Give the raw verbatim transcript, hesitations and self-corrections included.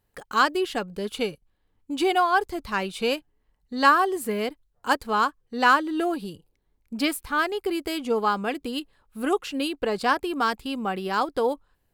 એક આદિ શબ્દ છે જેનો અર્થ થાય છે લાલ ઝેર અથવા લાલ લોહી, જે સ્થાનિક રીતે જોવા મળતી વૃક્ષની પ્રજાતિમાંથી મળી આવતો